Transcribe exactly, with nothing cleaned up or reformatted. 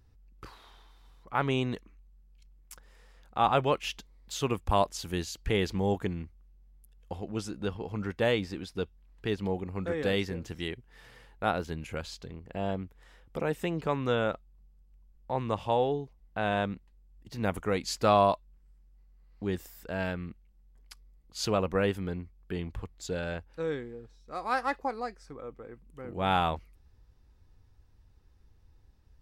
I mean, I watched sort of parts of his Piers Morgan. Was it the Hundred Days? It was the Piers Morgan Hundred oh, yes, Days yes. interview. That was interesting. Um, but I think on the on the whole, um, he didn't have a great start with um, Suella Braverman being put. Uh, oh yes, I I quite like Suella Braverman. Wow.